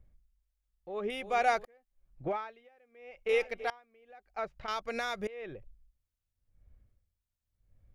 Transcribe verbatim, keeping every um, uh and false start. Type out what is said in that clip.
ओही बरख ग्वालियरमे एक टा मिलक स्थापना भेल।